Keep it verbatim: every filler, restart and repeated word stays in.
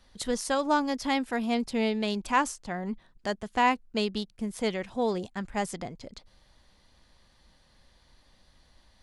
which was so long a time for him to remain taciturn that the fact may be considered wholly unprecedented.